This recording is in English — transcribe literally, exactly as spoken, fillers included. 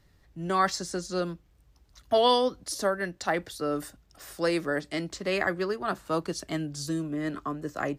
narcissism, all certain types of flavors. And today I really want to focus and zoom in on this idea